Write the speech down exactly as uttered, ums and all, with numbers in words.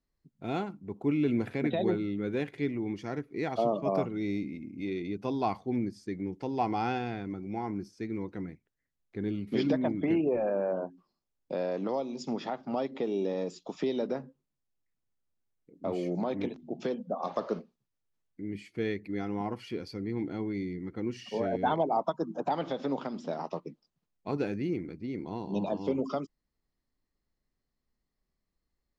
اه بكل المخارج متهيألي. والمداخل ومش عارف ايه اه عشان اه. خاطر ي... ي... يطلع اخوه من السجن وطلع معاه مجموعة من السجن هو كمان. كان مش ده كان الفيلم كان. فيه آه، اللي هو اللي اسمه مش عارف مايكل آه، سكوفيلا ده، مش او م- مايكل سكوفيلد اعتقد. مش فاكر يعني، ما اعرفش اساميهم قوي، ما كانوش. هو اتعمل اعتقد اتعمل في ألفين وخمسة اعتقد. اه ده قديم قديم اه من اه اه. ألفين وخمسة